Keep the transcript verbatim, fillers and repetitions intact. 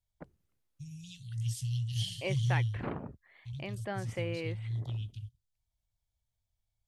Exacto. Entonces,